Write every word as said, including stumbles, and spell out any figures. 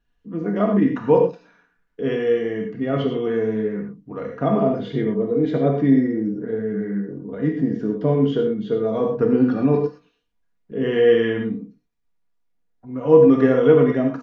וזה גם בעקבות אה, פנייה של אה, אולי כמה אנשים, אבל אני שמעתי, אה, ראיתי סרטון של, של הרב תמיר גרנות, אה, מאוד נוגע ללב, אני גם